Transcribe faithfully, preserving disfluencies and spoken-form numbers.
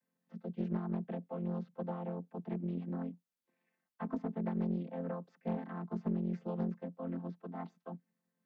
Totiž máme pre poľnohospodárov potrebný hnoj. Ako sa teda mení európske a ako sa mení slovenské poľnohospodárstvo?